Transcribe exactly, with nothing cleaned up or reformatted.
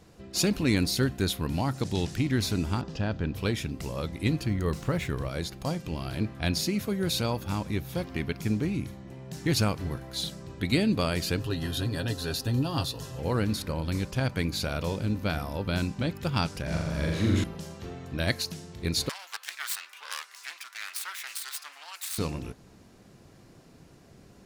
Simply insert this remarkable Peterson hot tap inflation plug into your pressurized pipeline and see for yourself how effective it can be. Here's how it works. Begin by simply using an existing nozzle or installing a tapping saddle and valve and make the hot tap as usual. Next, install the Peterson plug into the insertion system launch cylinder.